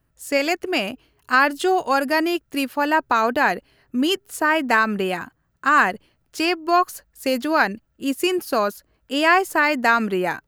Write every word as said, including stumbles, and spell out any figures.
ᱥᱮᱞᱮᱫ ᱢᱮ ᱟᱨᱡᱚ organic Triphala powder ᱢᱤᱛ ᱥᱟᱭ ᱫᱟᱢ ᱨᱮᱭᱟᱜ ᱟᱨ ᱪᱮᱯᱷᱵᱚᱥᱥ ᱥᱠᱤᱡᱣᱟᱱ ᱤᱥᱤᱱ ᱥᱚᱥ ᱮᱭᱟᱭ ᱥᱟᱭ ᱫᱟᱢ ᱨᱮᱭᱟᱜ ᱾